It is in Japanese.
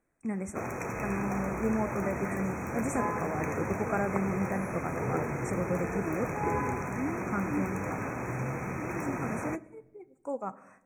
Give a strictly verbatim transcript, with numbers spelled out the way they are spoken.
なんでしょう、あのリモートで別に時差とかはあるとどこからでもインターネットから仕事できるよっていう環境には、そうかね、それで向こうが